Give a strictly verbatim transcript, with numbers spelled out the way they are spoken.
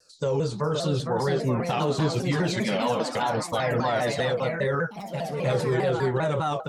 Those verses were written thousands of years ago, as God inspired by Isaiah, but there, as we, as we read about